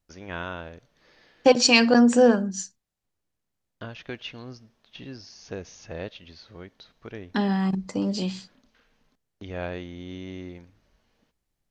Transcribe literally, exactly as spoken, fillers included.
cozinhar. Você tinha quantos anos? Acho que eu tinha uns dezessete, dezoito, por aí. Ah, entendi. E aí.